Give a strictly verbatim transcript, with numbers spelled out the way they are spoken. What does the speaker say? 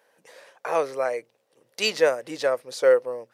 I was like, D-John, D-John from the Syrup Room.